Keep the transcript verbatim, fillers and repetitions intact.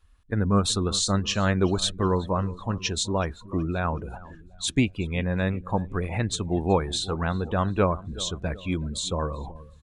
In the merciless sunshine, the whisper of unconscious life grew louder, speaking in an incomprehensible voice around the dumb darkness of that human sorrow.